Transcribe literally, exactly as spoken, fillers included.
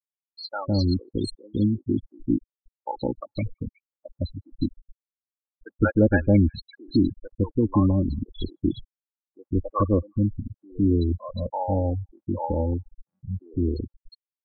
sounds so strange to speak for perfection as a speak. It's like a thing to speak, the spoken language to speak. With ever printed tears are all dissolved in tears.